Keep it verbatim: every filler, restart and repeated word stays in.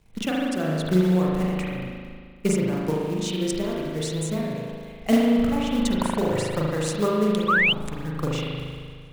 Charlotte's eyes grew more penetrating. Isabel believed she was doubting her sincerity, and the impression took force from her slowly getting up from her cushion.